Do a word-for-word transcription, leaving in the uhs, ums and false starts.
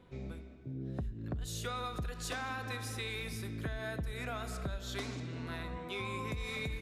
Нема що втрачати, всі секрети розкажи мені.